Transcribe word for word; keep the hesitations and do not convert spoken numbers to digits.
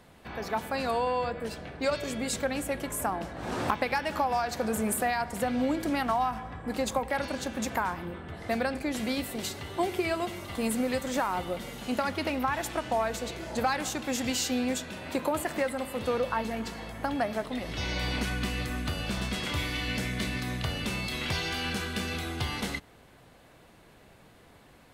gafanhotos e outros bichos que eu nem sei o que, que são. A pegada ecológica dos insetos é muito menor do que de qualquer outro tipo de carne. Lembrando que os bifes, um quilo, quinze mililitros de água. Então aqui tem várias propostas de vários tipos de bichinhos que com certeza no futuro a gente também vai comer.